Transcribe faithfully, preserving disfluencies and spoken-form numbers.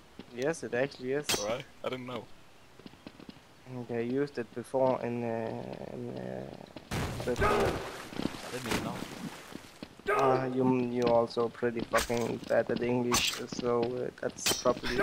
Yes, it actually is. Alright, I didn't know. And I used it before in, uh, in uh, but, uh, I didn't even know. Uh, you, you're also pretty fucking bad at English, so uh, that's probably